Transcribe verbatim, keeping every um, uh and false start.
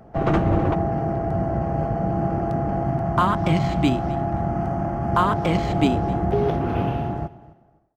A F B A F B